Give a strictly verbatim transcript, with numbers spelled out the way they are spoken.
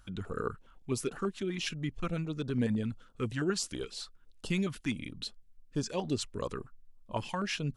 to her was that Hercules should be put under the dominion of Eurystheus, king of Thebes, his eldest brother, a harsh and